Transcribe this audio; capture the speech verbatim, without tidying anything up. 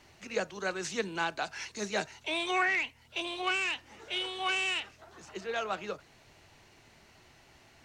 criatura recién nata que decía ¡Engüe! ¡Engüe! ¡Engüe! Eso era el vagido.